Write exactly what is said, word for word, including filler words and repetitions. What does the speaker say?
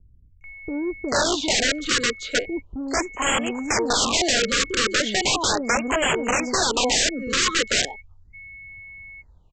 તેઓ જણાવે છે કે સ્થાનિક સંગ્રહાલયના પ્રદર્શનો માટે કોઈ અંગ્રેજો અનુદાન ન હતા.